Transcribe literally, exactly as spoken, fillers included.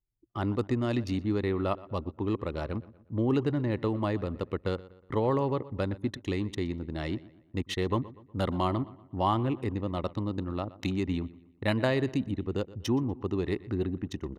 അൻപത്തിനാല് G B വരെയുള്ള വകുപ്പുകൾ പ്രകാരം മൂലധന നേട്ടവുമായി ബന്ധപ്പെട്ട് റോൾ ഓവർ ബെനഫിറ്റ് ക്ലെയിം ചെയ്യുന്നതിനായി നിക്ഷേപം, നിർമ്മാണം, വാങ്ങൽ എന്നിവ നടത്തുന്നതിനുള്ള തീയതിയും രണ്ടായിരത്തി ഇരുപത് ജൂൺ മുപ്പത് വരെ ദീർഘിപ്പിച്ചിട്ടുണ്ട്.